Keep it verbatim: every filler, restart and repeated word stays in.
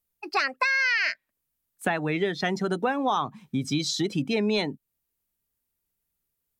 长大。在微热山丘的官网以及实体店面